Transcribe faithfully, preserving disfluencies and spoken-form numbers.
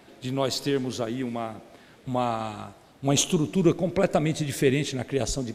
de nós termos aí uma, uma, uma estrutura completamente diferente na criação de